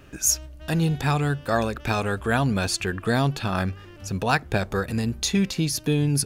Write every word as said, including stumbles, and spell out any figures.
onion powder, garlic powder, ground mustard, ground thyme, some black pepper, and then two teaspoons